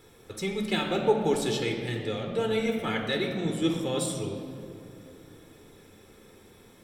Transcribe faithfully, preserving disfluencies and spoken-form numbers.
تیم بود که اول با پرسش‌های پندار دانای فرد در یک موضوع خاص رو